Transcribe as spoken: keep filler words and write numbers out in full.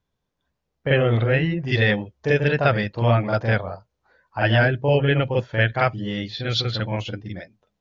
Però el rei, direu, té dret a veto a Anglaterra. Allà el poble no pot fer cap llei sense el seu consentiment.